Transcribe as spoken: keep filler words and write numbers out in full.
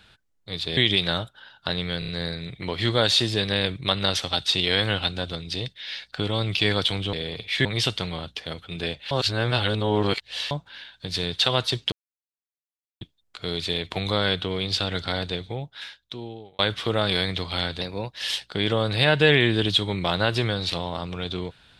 이제 휴일이나 아니면은 뭐 휴가 시즌에 만나서 같이 여행을 간다든지 그런 기회가 종종 예, 휴 있었던 것 같아요. 근데 어, 지난해 하르노로 이제 처갓집도 그 이제 본가에도 인사를 가야 되고 또 와이프랑 여행도 가야 되고 그 이런 해야 될 일들이 조금 많아지면서 아무래도